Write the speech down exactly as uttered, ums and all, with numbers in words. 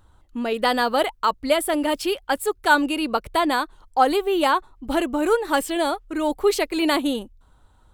मैदानावर आपल्या संघाची अचूक कामगिरी बघताना ऑलिव्हिया भरभरून हसणं रोखू शकली नाही.